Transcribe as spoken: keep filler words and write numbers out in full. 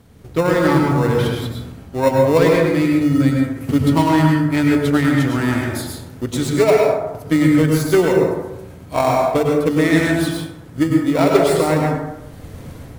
during operations we're avoiding the plutonium and the transuranics, which is good. It's being a good steward. Uh, but to manage the, the other side,